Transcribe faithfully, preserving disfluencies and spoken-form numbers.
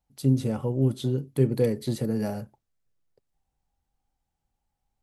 金钱和物质，对不对？之前的人，